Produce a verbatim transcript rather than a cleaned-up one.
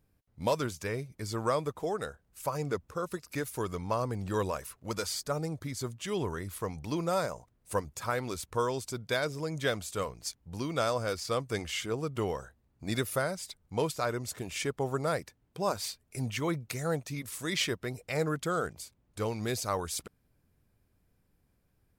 Mother's Day is around the corner. Find the perfect gift for the mom in your life with a stunning piece of jewelry from Blue Nile. From timeless pearls to dazzling gemstones, Blue Nile has something she'll adore. Need it fast? Most items can ship overnight. Plus, enjoy guaranteed free shipping and returns. Don't miss our special